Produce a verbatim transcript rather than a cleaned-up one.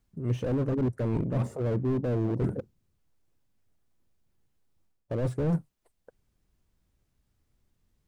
مش قال الراجل اللي كان راح في غيبوبة ورجع؟ خلاص كده.